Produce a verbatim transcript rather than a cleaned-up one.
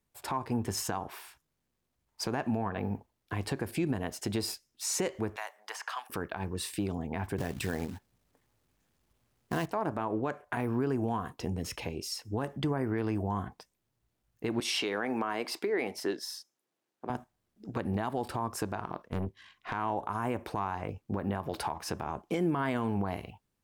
talking to self. So that morning, I took a few minutes to just sit with that discomfort I was feeling after that dream. And I thought about what I really want in this case. What do I really want? It was sharing my experiences about what Neville talks about and how I apply what Neville talks about in my own way.